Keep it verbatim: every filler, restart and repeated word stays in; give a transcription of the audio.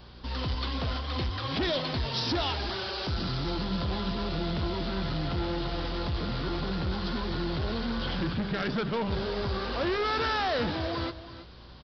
Kill shot. You guys at home, are you ready?